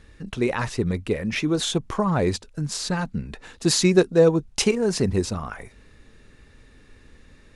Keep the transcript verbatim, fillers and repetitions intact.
at him again, she was surprised and saddened to see that there were tears in his eyes.